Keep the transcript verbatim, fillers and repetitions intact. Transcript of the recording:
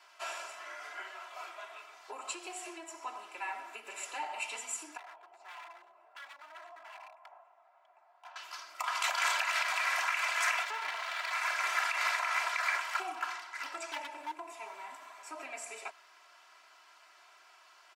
Určitě s tím něco podnikneme, vydržte, ještě zjistím tak. Počkej, to první popřeju, ne? Co ty myslíš?